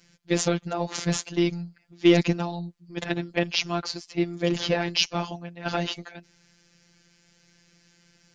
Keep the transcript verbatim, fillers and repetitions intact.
Wir sollten auch festlegen, wer genau mit einem Benchmark-System welche Einsparungen erreichen können.